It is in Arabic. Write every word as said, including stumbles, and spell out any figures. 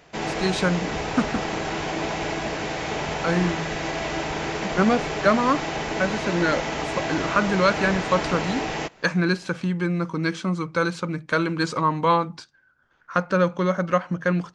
ستيشن. ايوه. انما في الجامعة حاسس ان ف- لحد دلوقتي يعني الفترة دي احنا لسه في بينا كونكشنز وبتاع، لسه بنتكلم نسأل عن بعض، حتى لو كل واحد راح مكان مختلف.